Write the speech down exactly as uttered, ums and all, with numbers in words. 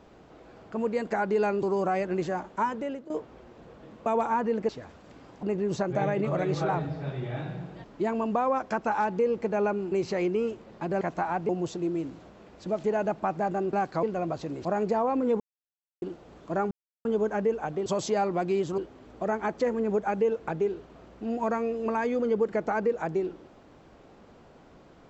Kemudian keadilan seluruh rakyat Indonesia. Adil itu bawa adil ke Indonesia. Negeri Nusantara ini orang Islam. Yang membawa kata adil ke dalam Indonesia ini adalah kata adil muslimin. Sebab tidak ada padanan kaum dalam bahasa Indonesia. Orang Jawa menyebut adil, orang menyebut adil, adil sosial bagi seluruh. Orang Aceh menyebut adil, adil. Orang Melayu menyebut kata adil, adil.